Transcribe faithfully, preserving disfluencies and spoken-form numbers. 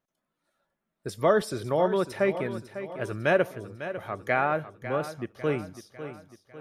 This verse is normally taken as a metaphor for how God must be pleased.